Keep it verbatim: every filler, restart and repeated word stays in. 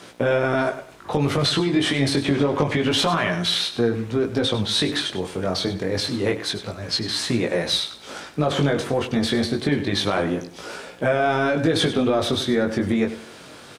Uh, kommer från Swedish Institute of Computer Science. Det, det, det som S I X står för, alltså inte S I X utan S I C S. Nationellt forskningsinstitut i Sverige. Uh, dessutom då associerad till V